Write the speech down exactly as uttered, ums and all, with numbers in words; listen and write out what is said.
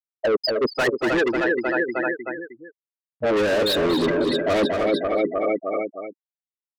Oh, yeah, absolutely.